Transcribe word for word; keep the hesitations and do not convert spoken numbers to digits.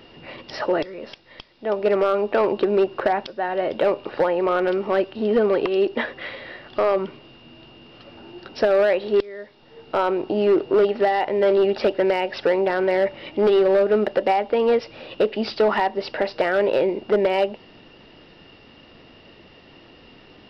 It's hilarious. Don't get him wrong. Don't give me crap about it. Don't flame on him like he's only eight. um. So right here, um, you leave that, and then you take the mag spring down there, and then you load them. But the bad thing is, if you still have this pressed down and the mag